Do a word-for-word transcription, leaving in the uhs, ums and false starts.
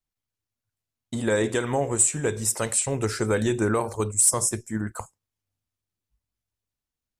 Il a également reçu la distinction de chevalier de l'Ordre du Saint-Sépulcre.